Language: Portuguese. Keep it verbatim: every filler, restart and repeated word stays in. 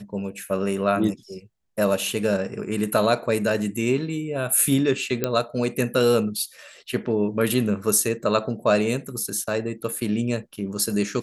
Como eu te falei lá, né? Isso. Que ela chega, ele tá lá com a idade dele e a filha chega lá com oitenta anos. Tipo, imagina, você tá lá com quarenta, você sai daí tua filhinha que você deixou